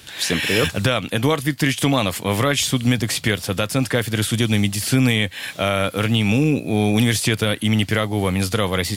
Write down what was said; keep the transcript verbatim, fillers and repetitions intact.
Всем привет. Да, Эдуард Викторович Туманов, врач-судмедэксперт, доцент кафедры судебной медицины РНИМУ университета имени Пирогова, Минздрава Российской